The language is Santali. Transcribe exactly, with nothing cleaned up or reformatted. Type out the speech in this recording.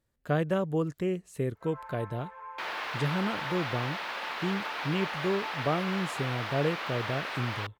ᱠᱟᱭᱫᱟ ᱵᱚᱞᱛᱮ ᱥᱮᱨᱚᱠᱚᱢ ᱠᱟᱭᱫᱟ ᱡᱟᱦᱟᱱᱟᱜ ᱫᱚ ᱵᱟᱝ ᱾ ᱤᱧ ᱱᱤᱴ ᱫᱚ ᱵᱟᱝ ᱤᱧ ᱥᱮᱬᱟ ᱫᱟᱲᱮ ᱠᱟᱣᱫᱟ ᱤᱧ ᱫᱚ